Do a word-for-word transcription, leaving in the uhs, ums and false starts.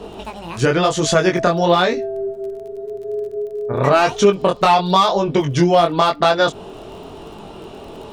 Jadi langsung saja kita mulai. Racun pertama untuk Juan, matanya